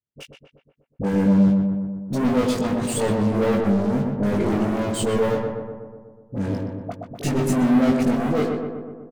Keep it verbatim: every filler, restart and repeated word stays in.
Ee, bu açıdan kutsal bilgiler bölümü, yani ölümden sonra yani Tibet'in İmam kitabında